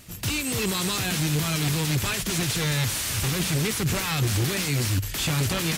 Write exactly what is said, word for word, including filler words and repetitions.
Imul Mamaia din Duhana lui două mii paisprezece. Avem și mister Probs, Waves și Antonia